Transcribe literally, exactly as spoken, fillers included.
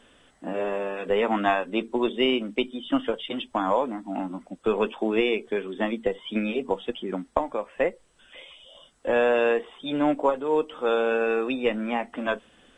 Euh, d'ailleurs, on a déposé une pétition sur change point org, hein, on, donc on peut retrouver et que je vous invite à signer pour ceux qui ne l'ont pas encore fait. Euh, sinon, quoi d'autre? euh, Oui, il n'y a que notre